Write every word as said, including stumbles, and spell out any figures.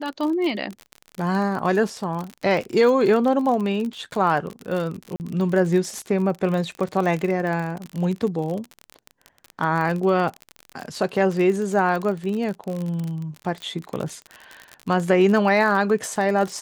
da torneira. Ah, olha só. É, eu, eu normalmente, claro, ah, no Brasil o sistema, pelo menos de Porto Alegre, era muito bom. A água, ah, só que às vezes a água vinha com partículas. Mas daí não é a água que sai lá do